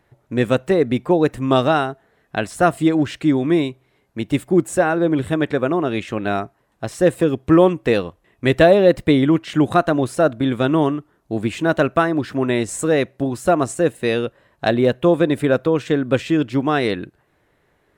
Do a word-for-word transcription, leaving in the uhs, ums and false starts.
מבטא ביקורת מרה על סף ייאוש קיומי מתפקוד צה"ל במלחמת לבנון הראשונה. הספר פלונטר מתאר את פעילות שלוחת המוסד בלבנון, ובשנת אלפיים ושמונה עשרה פורסם הספר עלייתו ונפילתו של בשיר ג'ומייל.